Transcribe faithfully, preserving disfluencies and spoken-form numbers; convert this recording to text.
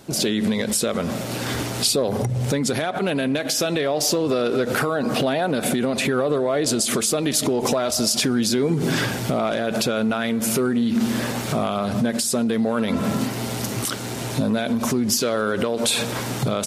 Wednesday evening at seven. So things that happen, and then next Sunday also the, the current plan, if you don't hear otherwise, is for Sunday school classes to resume uh, at uh, nine thirty uh, next Sunday morning. And that includes our adult uh,